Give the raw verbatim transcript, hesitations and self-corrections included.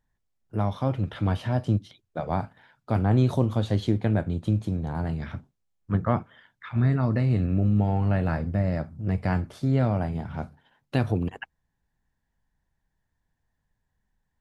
เราเข้าถึงธรรมชาติจริงๆแบบว่าก่อนหน้านี้คนเขาใช้ชีวิตกันแบบนี้จริงๆนะอะไรเงี้ยครับมันก็ทำให้เราได้เห็นมุมมองหลายๆแบบในการเที่ยวอะไรเงี้ยครับแต่ผมแนะ